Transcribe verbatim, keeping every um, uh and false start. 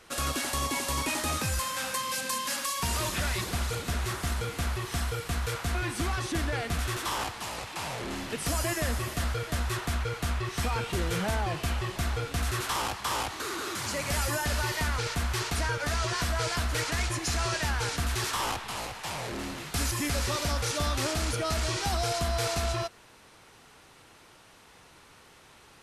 Who's rushing then? It's hot, isn't it? Fucking hell. Check it out right about now. Time to roll up, roll up, big legs and shoulder. Just keep it coming on strong. Who's got the